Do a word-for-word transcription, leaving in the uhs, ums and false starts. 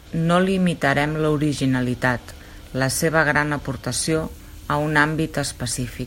No limitarem l'originalitat, la seva gran aportació, a un àmbit específic.